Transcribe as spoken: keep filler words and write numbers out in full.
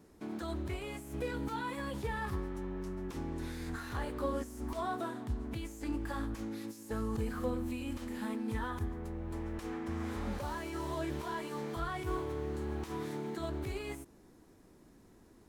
Тобі співаю я, хай колискова пісенька все лихо відганя. Баю, ой, баю, баю, тобі